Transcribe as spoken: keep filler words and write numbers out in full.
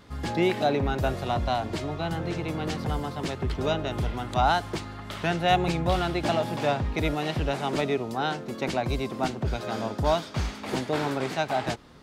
di Kalimantan Selatan. Semoga nanti kirimannya selamat sampai tujuan dan bermanfaat. Dan saya mengimbau nanti kalau sudah kirimannya sudah sampai di rumah, dicek lagi di depan petugas kantor pos untuk memeriksa keadaan.